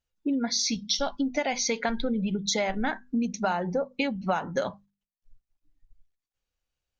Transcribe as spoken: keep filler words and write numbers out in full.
Il massiccio interessa i cantoni di Lucerna, Nidwaldo e Obwaldo.